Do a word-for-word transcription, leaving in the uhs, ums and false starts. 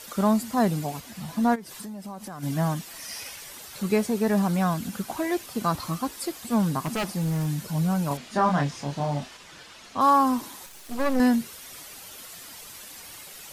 그런 스타일인 것 같아요. 하나를 집중해서 하지 않으면 두 개, 세 개를 하면 그 퀄리티가 다 같이 좀 낮아지는 경향이 없지 않아 있어서 아, 이거는